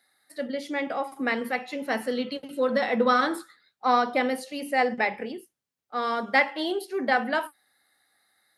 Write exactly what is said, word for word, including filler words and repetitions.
establishment of manufacturing facility for the advanced uh, chemistry cell batteries uh, that aims to develop